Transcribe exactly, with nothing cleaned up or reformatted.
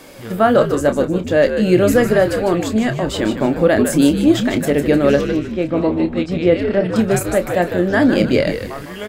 Dwa loty zawodnicze i rozegrać łącznie osiem konkurencji. Mieszkańcy regionu olesztyńskiego mogli podziwiać prawdziwy spektakl na niebie.